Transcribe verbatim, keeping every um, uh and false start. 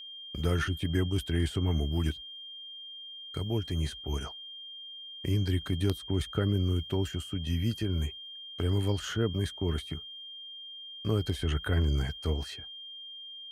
Дальше тебе быстрее самому будет». Кобольд и не спорил. Индрик идет сквозь каменную толщу с удивительной, прямо волшебной скоростью. Но это все же каменная толща.